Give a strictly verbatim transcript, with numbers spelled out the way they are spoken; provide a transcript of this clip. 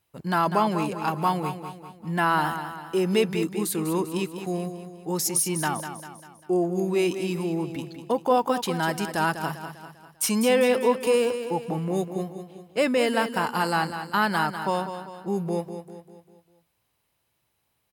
na-agbanwe agbanwe na-emebi usoro ịkụ osisi na owuwe ihe ubi. Oke ọkọchị na-adịte aka tinyere oke okpomọkụ emeela ka ala a na-akọ ugbo